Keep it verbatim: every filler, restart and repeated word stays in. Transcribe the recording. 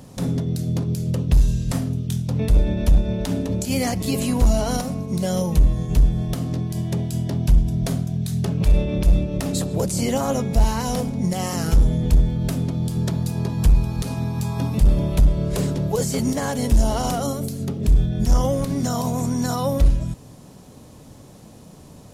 Did I give you up? No. So what's it all about now? Was it not enough? No, no, no.